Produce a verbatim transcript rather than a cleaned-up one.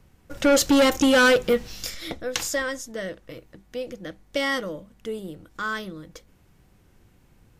Towards P F D I, it says the big the battle dream island.